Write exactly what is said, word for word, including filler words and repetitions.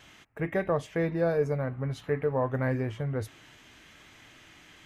Cricket Australia is an administrative organisation responsible